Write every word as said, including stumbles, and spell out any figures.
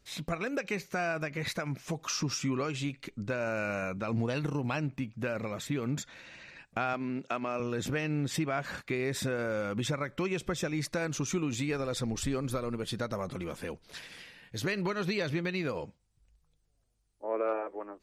Si parlem d'aquest enfoc sociològic de, del model romàntic de relacions, amb, amb el Sven Sibach, que és eh, vicerrector i especialista en sociologia de les emocions de la Universitat Abat Oliva C E U. Sven, buenos días, bienvenido. Hola, buenos